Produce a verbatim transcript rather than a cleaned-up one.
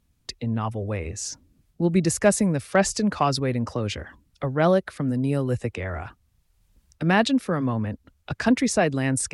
in novel ways. We'll be discussing the Freston Causewayed Enclosure, a relic from the Neolithic era. Imagine for a moment a countryside landscape